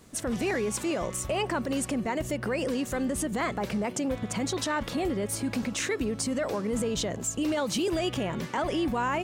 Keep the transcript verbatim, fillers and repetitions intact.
from various fields. And companies can benefit greatly from this event by connecting with potential job candidates who can contribute to their organizations. Email G Laycam, L E Y